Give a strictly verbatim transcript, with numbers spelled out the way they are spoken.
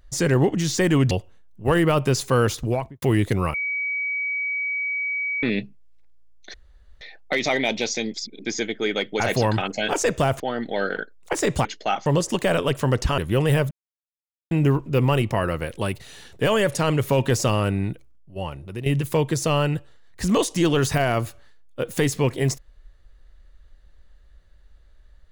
Consider, what would you say to a deal? Worry about this first. Walk before you can run. Hmm. Are you talking about just in specifically like what platform. types of content? I'd say platform or I'd say pla- platform. Let's look at it like from a time. If you only have the, the money part of it, like they only have time to focus on one, but they need to focus on, because most dealers have uh, Facebook, Instagram,